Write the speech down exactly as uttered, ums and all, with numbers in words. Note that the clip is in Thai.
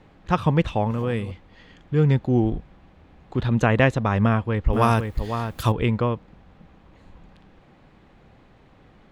ถ้าเขาไม่ท้องนะเว้ยเรื่องเนี้ยกูกูทำใจได้สบายมากเว้ยเพราะว่าเพราะว่าเขาเองก็